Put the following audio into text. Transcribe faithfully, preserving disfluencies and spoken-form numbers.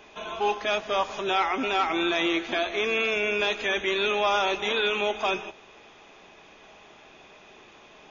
ربك فاخلع نعليك إنك بالوادي المقدس